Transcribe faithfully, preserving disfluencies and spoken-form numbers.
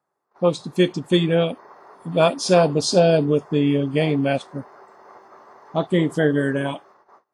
close to fifty feet up, about side by side with the uh, Game Master. I can't figure it out.